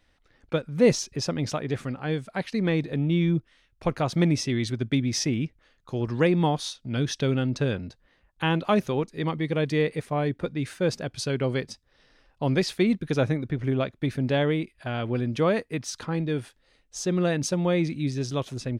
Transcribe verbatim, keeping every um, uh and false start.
But this is something slightly different. I've actually made a new podcast mini-series with the B B C called Ray Moss, No Stone Unturned. And I thought it might be a good idea if I put the first episode of it on this feed, because I think the people who like beef and dairy uh, will enjoy it. It's kind of similar in some ways. It uses a lot of the same